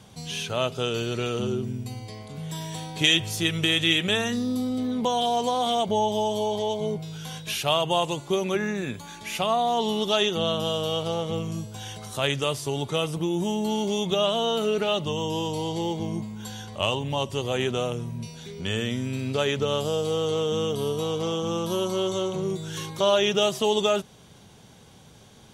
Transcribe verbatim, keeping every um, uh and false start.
шақырым, кетсем бе деймен бала боп, шабады көңіл шалғайға, қайда сол Казгу городок, Алматы қайда, мен қайда, қайда сол Казгу